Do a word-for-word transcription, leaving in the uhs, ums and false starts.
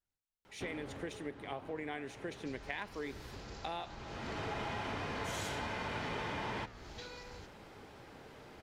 Shannon's Christian, uh, forty-niners Christian McCaffrey. Uh,